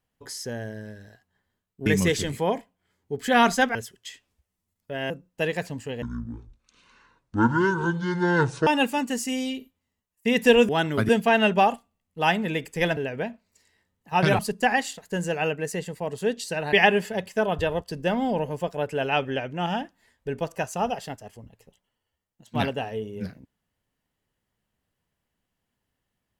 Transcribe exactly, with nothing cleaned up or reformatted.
بوكس بلاي ستيشن فور وبشهر سبعة على سويتش. فطريقتهم شوي غير. بعدين عندنا فاينل فانتسي ثياتر واحد وذن فاينل بار لاين اللي تكلم اللعبه هذه رقم ستة عشر راح تنزل على بلاي ستيشن فور وسويتش. سعرها بيعرف اكثر. جربت الدمو وروحوا فقره الالعاب اللي لعبناها بالبودكاست هذا عشان تعرفون اكثر. بس ما له داعي.